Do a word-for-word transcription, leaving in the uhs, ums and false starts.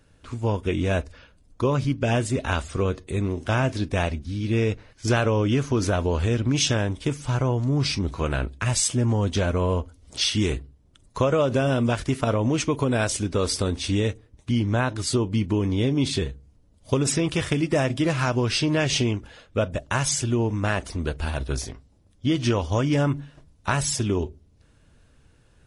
تو واقعیت گاهی بعضی افراد انقدر درگیر ظرایف و ظواهر میشن که فراموش میکنن اصل ماجرا چیه. کار آدم وقتی فراموش بکنه اصل داستان چیه بی مغز و بی بنیه میشه. خلاصه این که خیلی درگیر حواشی نشیم و به اصل و متن بپردازیم. یه جاهایی هم اصل و